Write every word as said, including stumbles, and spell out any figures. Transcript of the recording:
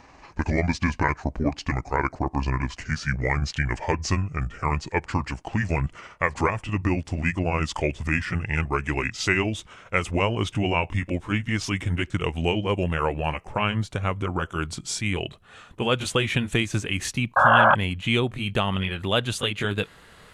The Columbus Dispatch reports Democratic Representatives Casey Weinstein of Hudson and Terrence Upchurch of Cleveland have drafted a bill to legalize cultivation and regulate sales, as well as to allow people previously convicted of low-level marijuana crimes to have their records sealed. The legislation faces a steep climb in a G O P-dominated legislature that